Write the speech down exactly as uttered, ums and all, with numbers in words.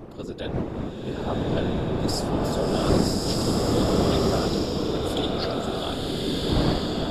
Präsident. Wir haben ein dysfunktionales Strukturfabrikat. Fliegen schon wieder rein.